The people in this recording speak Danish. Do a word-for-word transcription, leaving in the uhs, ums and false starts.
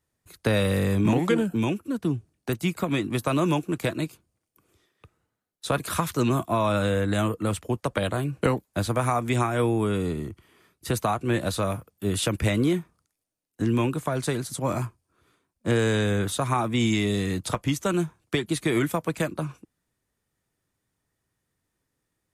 da munkene, munkene, du, da de kom ind, hvis der er noget, munkene kan, ikke? Så er det kraftedeme at øh, lave, lave sprut, der batter, ikke? Jo. Altså, hvad har vi? har jo øh, til at starte med, altså, øh, champagne, en munkefejltagelse, tror jeg. Øh, så har vi øh, trappisterne, belgiske ølfabrikanter.